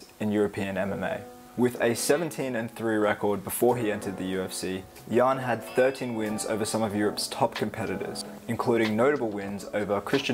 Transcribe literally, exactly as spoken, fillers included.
in European M M A. With a seventeen and three record before he entered the U F C, Jan had thirteen wins over some of Europe's top competitors, including notable wins over Christian